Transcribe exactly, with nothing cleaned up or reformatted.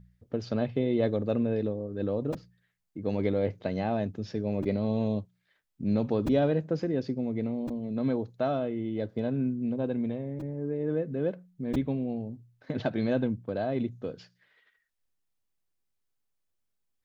personajes y acordarme de, lo- de los otros, y como que los extrañaba, entonces como que no, no podía ver esta serie, así como que no, no me gustaba y al final no la terminé de, de- de ver, me vi como la primera temporada y listo eso.